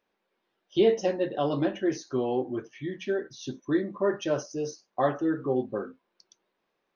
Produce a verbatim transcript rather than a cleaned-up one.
He attended elementary school with future Supreme Court Justice Arthur Goldberg.